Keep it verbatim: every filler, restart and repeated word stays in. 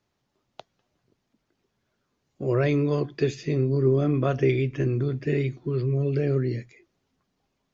Oraingo testuinguruan bat egiten dute ikusmolde horiek.